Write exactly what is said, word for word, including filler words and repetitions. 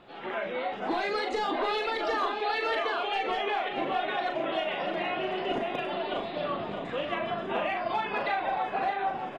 कोई मत जाओ, कोई मत जाओ, कोई मत जाओ। अरे कोई मत जाओ।